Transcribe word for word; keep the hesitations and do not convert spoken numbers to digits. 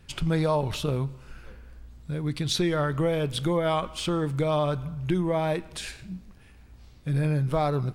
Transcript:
to me also, that we can see our grads go out, serve God, do right, and then invite them to